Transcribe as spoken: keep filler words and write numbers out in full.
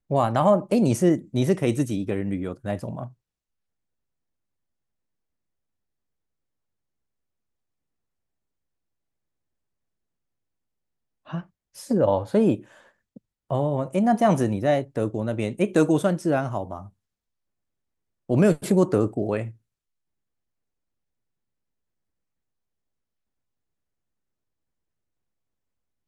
哇，然后哎，你是你是可以自己一个人旅游的那种吗？啊，是哦，所以哦，哎，那这样子你在德国那边，哎，德国算治安好吗？我没有去过德国，哎，